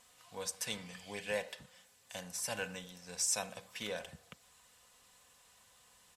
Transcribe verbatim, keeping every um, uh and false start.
was tinged with red, and suddenly the sun appeared.